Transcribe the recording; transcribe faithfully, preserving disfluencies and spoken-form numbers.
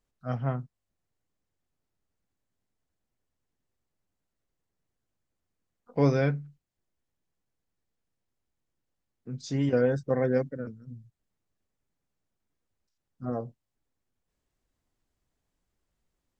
Ajá. Joder. Sí, ya ves, todo rayado, pero no. Ah,